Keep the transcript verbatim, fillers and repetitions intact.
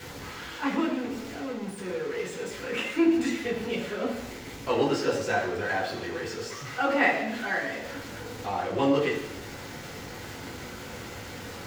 I wouldn't, I wouldn't say they're racist, but continue. Oh, we'll discuss this afterwards. They're absolutely racist. Okay, all right. All right, one look at